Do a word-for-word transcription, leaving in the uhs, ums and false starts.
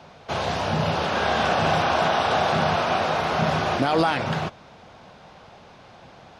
Now Lang.